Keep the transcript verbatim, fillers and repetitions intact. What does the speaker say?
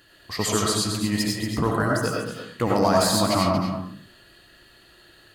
social services and community safety programs that don't rely so much on